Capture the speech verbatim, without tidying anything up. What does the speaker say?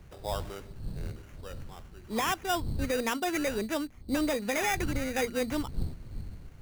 Lavrov இதை நம்பவில்லை என்றும் நீங்கள் விளையாடுகிறீர்கள் என்றும்